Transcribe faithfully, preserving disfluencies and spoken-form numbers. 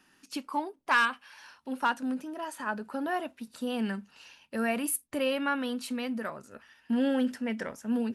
Te contar um fato muito engraçado. Quando eu era pequena, eu era extremamente medrosa. Muito medrosa, muito.